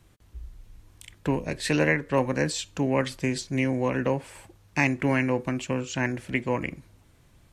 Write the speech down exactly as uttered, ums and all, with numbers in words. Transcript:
To accelerate progress towards this new world of end-to-end open source and free coding.